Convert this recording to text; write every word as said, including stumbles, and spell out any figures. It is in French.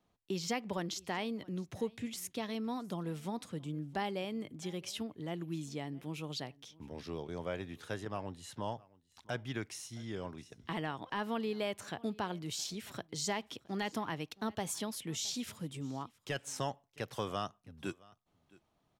Et Jacques Bronstein nous propulse carrément dans le ventre d'une baleine, direction la Louisiane. Bonjour Jacques. Bonjour, oui, on va aller du treizième arrondissement à Biloxi, en Louisiane. Alors, avant les lettres, on parle de chiffres. Jacques, on attend avec impatience le chiffre du mois. quatre cent quatre-vingt-deux.